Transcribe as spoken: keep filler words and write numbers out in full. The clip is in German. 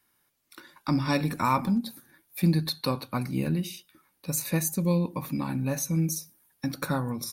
Am Heiligabend findet dort alljährlich das Festival of Nine Lessons and Carols